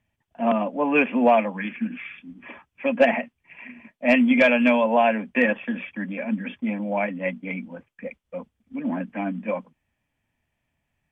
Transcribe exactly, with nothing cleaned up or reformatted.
Uh, well, there's a lot of reasons for that. And you got to know a lot of past history to understand why that gate was picked. But we don't have time to talk about it.